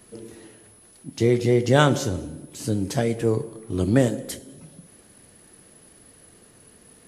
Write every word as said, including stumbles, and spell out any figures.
J J Johnson is entitled Lament.